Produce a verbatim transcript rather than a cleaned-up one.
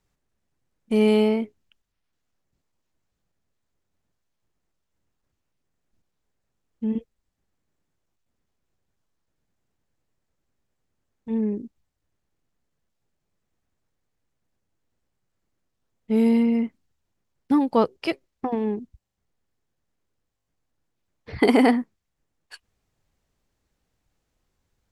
えー、うん、うん。えー、なんか、け、うん。